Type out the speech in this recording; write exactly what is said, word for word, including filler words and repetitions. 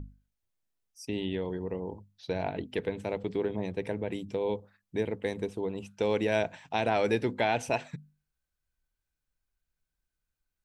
Sí, obvio, bro. O sea, hay que pensar a futuro. Imagínate que Alvarito de repente sube una historia, Arao de tu casa.